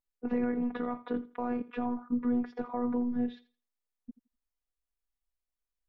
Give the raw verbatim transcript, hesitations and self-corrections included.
They are interrupted by John, who brings the horrible news.